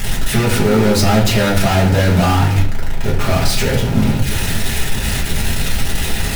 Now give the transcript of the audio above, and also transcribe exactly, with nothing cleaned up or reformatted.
Fearfully was I terrified thereby, but prostrated me.